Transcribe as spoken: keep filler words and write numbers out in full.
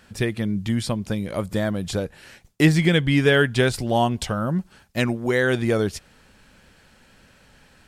take and do something of damage. That is he going to be there just long term, and where the other team?